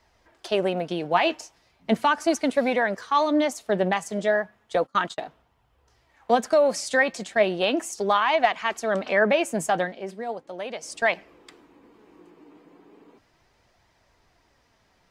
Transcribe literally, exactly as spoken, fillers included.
Kaylee McGee-White, and Fox News contributor and columnist for The Messenger, Joe Concha. Well, let's go straight to Trey Yingst, live at Hatzerim Air Base in southern Israel with the latest. Trey.